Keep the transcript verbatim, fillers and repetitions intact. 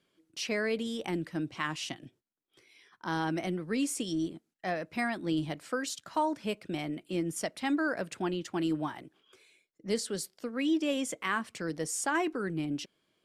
charity and compassion. Um, and Reese uh, apparently had first called Hickman in September of twenty twenty-one. This was three days after the Cyber Ninja